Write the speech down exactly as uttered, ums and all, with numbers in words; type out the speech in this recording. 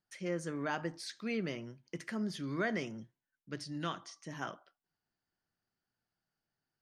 hears a rabbit screaming, it comes running, but not to help.